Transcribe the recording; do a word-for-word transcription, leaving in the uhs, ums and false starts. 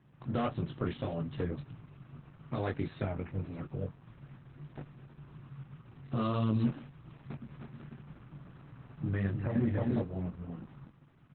Datsun's pretty solid too. I like these Savage ones, they're cool. Um, man, how many have I want one?